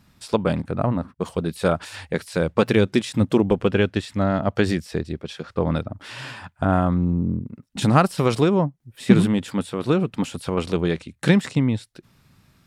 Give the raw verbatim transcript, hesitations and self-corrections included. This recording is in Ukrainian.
слабенько, да, в них виходить ця, як це, патріотична, турбопатріотична опозиція, типу, чи хто вони там. Ем, Чонгар – це важливо, всі mm-hmm. розуміють, чому це важливо, тому що це важливо як і Кримський міст,